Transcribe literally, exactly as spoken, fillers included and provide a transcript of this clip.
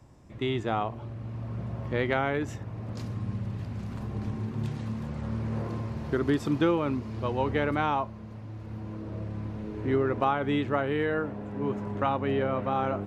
These out. Okay guys, gonna be some doing, but we'll get them out. If you were to buy these right here, ooh, probably uh, about